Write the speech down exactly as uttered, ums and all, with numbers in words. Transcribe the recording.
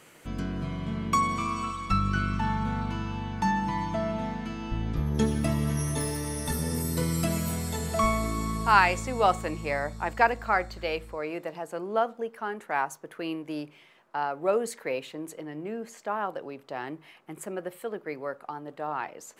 Hi, Sue Wilson here. I've got a card today for you that has a lovely contrast between the uh, rose creations in a new style that we've done and some of the filigree work on the dies.